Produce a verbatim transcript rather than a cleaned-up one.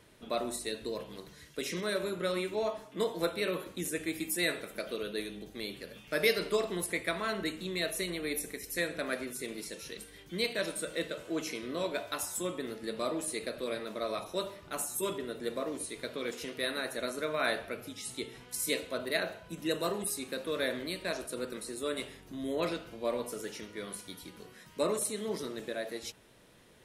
Боруссия Дортмунд. Почему я выбрал его? Ну, во-первых, из-за коэффициентов, которые дают букмекеры. Победа дортмундской команды ими оценивается коэффициентом один целых семьдесят шесть сотых. Мне кажется, это очень много, особенно для Боруссии, которая набрала ход, особенно для Боруссии, которая в чемпионате разрывает практически всех подряд, и для Боруссии, которая, мне кажется, в этом сезоне может побороться за чемпионский титул. Боруссии нужно набирать очки.